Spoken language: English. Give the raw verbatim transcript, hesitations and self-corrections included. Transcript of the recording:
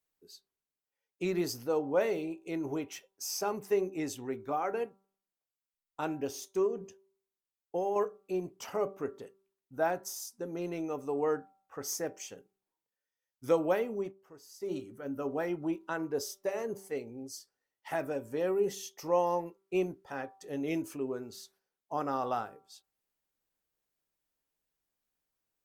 It is the way in which something is regarded, understood, or interpreted. That's the meaning of the word perception. The way we perceive and the way we understand things have a very strong impact and influence on our lives.